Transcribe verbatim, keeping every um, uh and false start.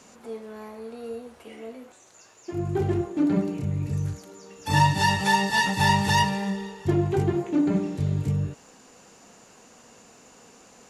Dilwali, Dilwali.